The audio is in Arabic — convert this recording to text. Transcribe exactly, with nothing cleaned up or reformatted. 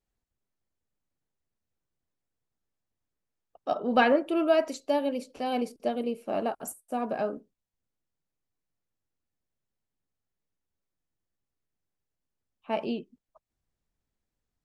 وبعدين طول الوقت اشتغلي اشتغلي اشتغلي، فلا صعب قوي. حقيقي.